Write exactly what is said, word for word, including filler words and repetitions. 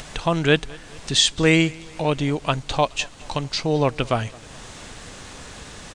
one hundred display, audio and touch controller device.